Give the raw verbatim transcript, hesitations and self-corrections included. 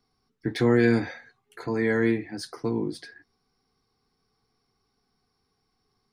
Victoria Colliery has closed.